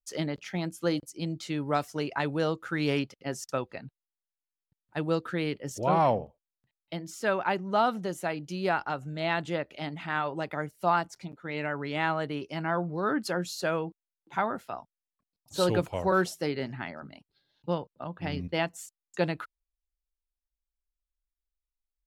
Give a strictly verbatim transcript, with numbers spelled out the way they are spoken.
and it translates into roughly, I will create as spoken. I will create as spoken. Wow. And so I love this idea of magic and how like our thoughts can create our reality, and our words are so powerful. So, so like, of powerful. course they didn't hire me. Well, okay, mm. that's going to